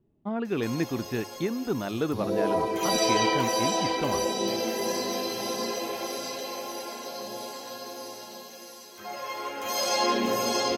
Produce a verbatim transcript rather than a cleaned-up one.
ആളുകൾ എന്നെക്കുറിച്ച് എന്ത് നല്ലത് പറഞ്ഞാലും അത് കേൾക്കാൻ എനിക്കിഷ്ടമാണ്.